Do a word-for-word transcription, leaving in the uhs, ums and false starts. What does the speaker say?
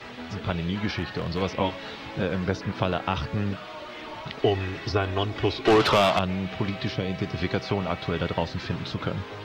diese Pandemie-Geschichte und sowas auch äh, im besten Falle achten, um sein Nonplusultra an politischer Identifikation aktuell da draußen finden zu können.